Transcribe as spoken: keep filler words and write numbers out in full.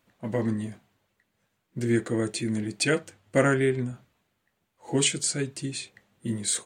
обо мне. Две каватины летят параллельно, хочет сойтись и не сходят.